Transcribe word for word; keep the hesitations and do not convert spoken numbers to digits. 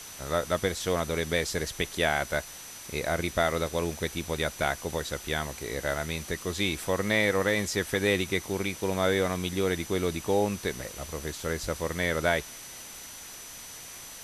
la, la persona dovrebbe essere specchiata e al riparo da qualunque tipo di attacco. Poi sappiamo che è raramente così. Fornero, Renzi e Fedeli che curriculum avevano migliore di quello di Conte? Beh, la professoressa Fornero, dai,